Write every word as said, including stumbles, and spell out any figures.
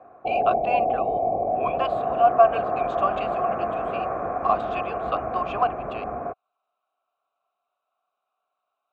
ఈ అద్దె ఇంట్లో ముందే సోలార్ ప్యానెల్స్ ఇన్స్టాల్ చేసి ఉండటం చూసి ఆశ్చర్యం, సంతోషం అనిపించాయి.